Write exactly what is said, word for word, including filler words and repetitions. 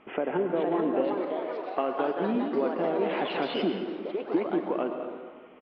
فرهنگ وان ده آزادی و تای حشاشی یکی کو از